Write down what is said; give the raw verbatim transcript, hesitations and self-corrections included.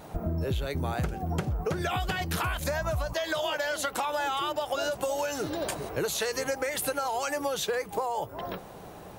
Det er så ikke mig, men... Nu lukker I kraftedeme for den lort, ellers så kommer jeg op og rydder bålet. Eller sæt i det mindste noget ordentligt musik på.